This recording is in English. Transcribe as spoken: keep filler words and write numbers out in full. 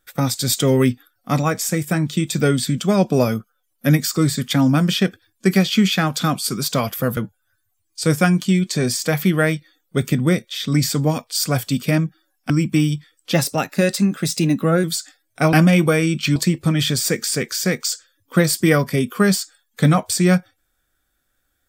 Faster story, I'd like to say thank you to those who dwell below, an exclusive channel membership that gets you shout-outs at the start of every. So thank you to Steffi Ray, Wicked Witch, Lisa Watts, Lefty Kim, Lee B, Jess Black Curtin, Christina Groves, L M A Wade, Julie Punisher six six six, Chris B L K Chris, Canopsia,